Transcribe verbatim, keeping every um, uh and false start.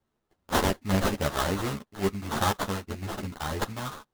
Zeitmäßigerweise wurden die Fahrzeuge nicht in Eisenach,